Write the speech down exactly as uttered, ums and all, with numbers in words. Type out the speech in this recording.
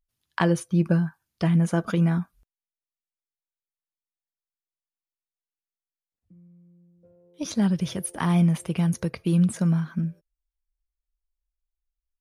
Alles Liebe, deine Sabrina. Ich lade dich jetzt ein, es dir ganz bequem zu machen.